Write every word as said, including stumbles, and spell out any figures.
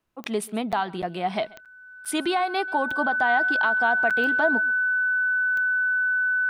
List में डाल दिया गया है। सीबीआई ने कोर्ट को बताया कि आकार पटेल पर